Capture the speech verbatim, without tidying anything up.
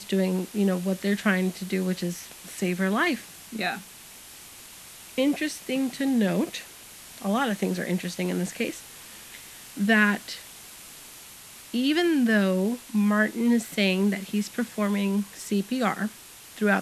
doing, you know, what they're trying to do, which is save her life. Yeah. Interesting to note, a lot of things are interesting in this case, that even though Martin is saying that he's performing C P R throughout